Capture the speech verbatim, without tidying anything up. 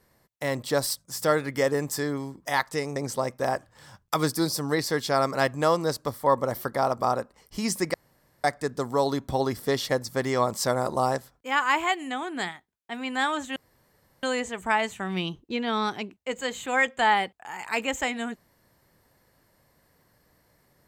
and just started to get into acting, things like that. I was doing some research on him, and I'd known this before, but I forgot about it. He's the guy who directed the Roly-Poly Fish Heads video on Saturday Night Live. Yeah, I hadn't known that. I mean, that was really, really a surprise for me. You know, it's a short that I, I guess I know